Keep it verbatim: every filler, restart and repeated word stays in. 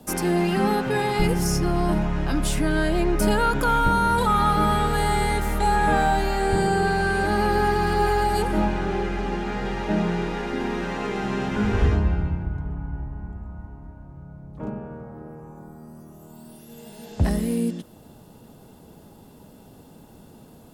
To your brave soul, I'm trying to go without you. I